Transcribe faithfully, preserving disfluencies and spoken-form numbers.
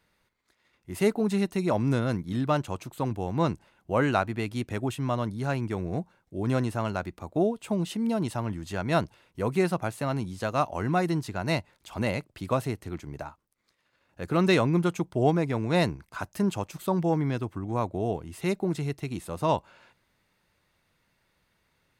이 세액공제 혜택이 없는 일반 저축성 보험은 월 납입액이 백오십만 원 이하인 경우 오 년 이상을 납입하고 총 십 년 이상을 유지하면 여기에서 발생하는 이자가 얼마이든지 간에 전액 비과세 혜택을 줍니다. 그런데 연금저축보험의 경우엔 같은 저축성 보험임에도 불구하고 이 세액공제 혜택이 있어서